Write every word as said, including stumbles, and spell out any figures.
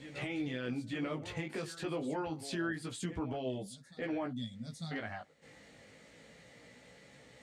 Tanya and, you know, take us to the World Series of Super Bowls in one game. That's not going to happen.